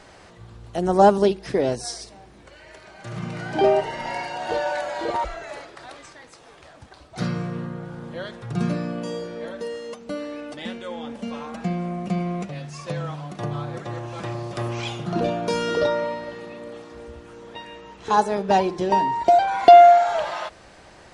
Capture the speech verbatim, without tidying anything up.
and the lovely Chris. Eric, Eric, Mando on five, and Sarah on five. Everybody. How's everybody doing?